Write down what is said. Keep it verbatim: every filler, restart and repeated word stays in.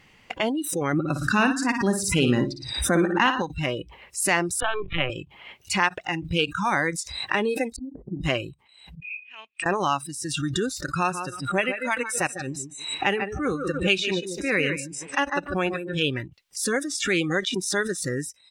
Any form of contactless payment from Apple Pay, Samsung Pay, Tap and Pay cards, and even Tap and Pay. They help dental offices reduce the cost of the credit card acceptance and improve the patient experience at the point of payment. Service Tree Merchant Services